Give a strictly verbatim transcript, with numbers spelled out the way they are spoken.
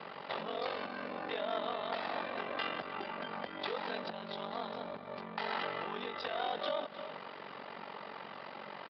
忘掉，就算假装，我也假装。